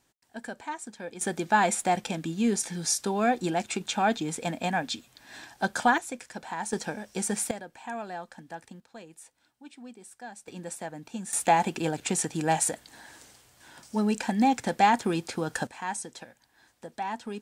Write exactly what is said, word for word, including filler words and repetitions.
A capacitor is a device that can be used to store electric charges and energy. A classic capacitor is a set of parallel conducting plates, which we discussed in the seventeenth static electricity lesson. When we connect a battery to a capacitor, the battery